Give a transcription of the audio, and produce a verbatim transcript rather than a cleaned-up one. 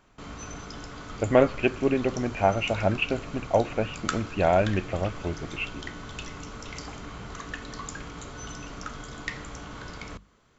Das Manuskript wurde in dokumentarischer Handschrift mit aufrechten Unzialen mittlerer Größe geschrieben.